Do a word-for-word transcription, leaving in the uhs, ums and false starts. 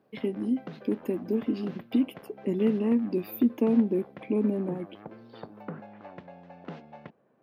Eredith, peut-être d'origine picte, est l'élève de Phyton de Clonenagh.